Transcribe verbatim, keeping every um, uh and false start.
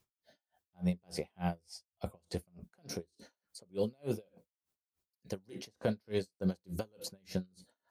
and the impact it has across different countries. So we all know that the richest countries, the most developed nations,